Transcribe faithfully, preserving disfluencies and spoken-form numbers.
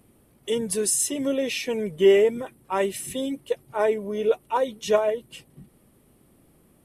In the simulation game, I think I will hijack